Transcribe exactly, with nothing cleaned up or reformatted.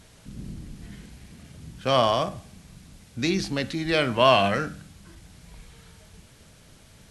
So, this material world